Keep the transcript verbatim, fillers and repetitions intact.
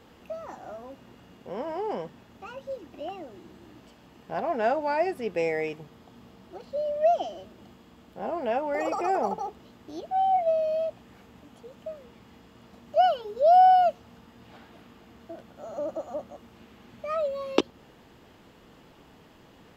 Go. Mm-hmm. But he's buried. I don't know. Why is he buried? What's he with? I don't know. Where'd he go? He's buried. Where'd he go? There he is. Oh, oh, oh, oh. Bye, guys.